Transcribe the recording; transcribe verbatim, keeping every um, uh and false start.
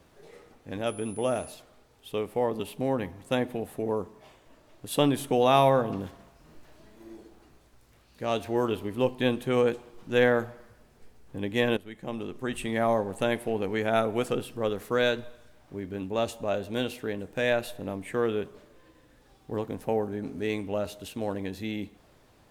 and have been blessed so far this morning. We're thankful for the Sunday school hour and God's Word as we've looked into it there. And again, as we come to the preaching hour, we're thankful that we have with us Brother Fred. We've been blessed by his ministry in the past, and I'm sure that we're looking forward to being blessed this morning as he